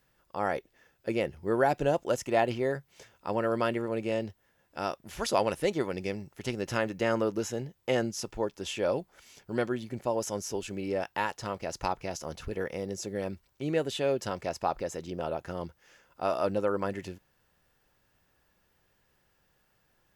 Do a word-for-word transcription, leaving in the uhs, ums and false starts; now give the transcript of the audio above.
All right. Again, we're wrapping up. Let's get out of here. I want to remind everyone again. Uh, first of all, I want to thank everyone again for taking the time to download, listen, and support the show. Remember, you can follow us on social media at Tomcast Podcast on Twitter and Instagram. Email the show, tomcastpodcast at gmail dot com. Uh, another reminder to